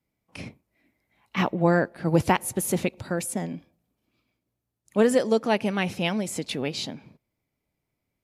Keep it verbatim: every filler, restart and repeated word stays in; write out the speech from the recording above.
at work or with that specific person? What does it look like in my family situation?